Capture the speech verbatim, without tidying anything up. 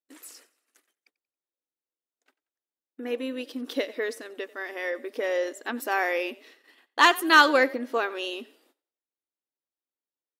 Maybe we can get her some different hair because I'm sorry. That's not working for me.